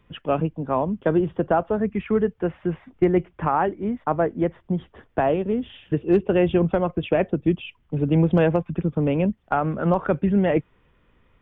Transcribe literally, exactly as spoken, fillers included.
sprachigen Raum. Ich glaube, ist der Tatsache geschuldet, dass es dialektal ist, aber jetzt nicht bayerisch. Das Österreichische und vor allem auch das Schweizerdeutsch, also die muss man ja fast ein bisschen vermengen, ähm, noch ein bisschen mehr